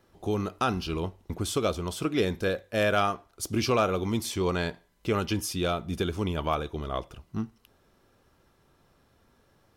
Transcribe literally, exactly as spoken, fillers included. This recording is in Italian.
con Angelo, in questo caso il nostro cliente, era sbriciolare la convinzione che un'agenzia di telefonia vale come l'altra. Hm?